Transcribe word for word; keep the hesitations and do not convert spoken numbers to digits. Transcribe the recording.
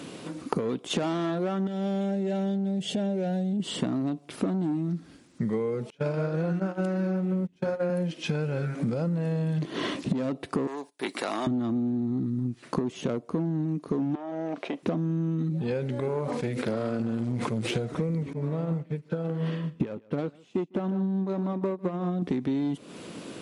Gocharanaya Nusharai Sharatvanam Gocharanaya Nusharai Sharatvanam Yat Gopikanam Kushakum Kumakitam Yat Gopikanam Kushakum Kumakitam Yat Akshitam Brahma Bhavati